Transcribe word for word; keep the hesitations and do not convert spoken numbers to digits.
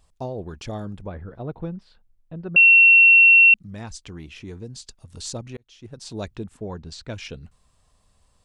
All were charmed by her eloquence and the mastery she evinced of the subject she had selected for discussion.